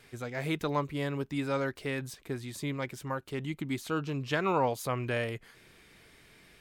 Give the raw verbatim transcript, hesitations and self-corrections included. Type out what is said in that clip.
He's like, I hate to lump you in with these other kids because you seem like a smart kid. You could be Surgeon General someday.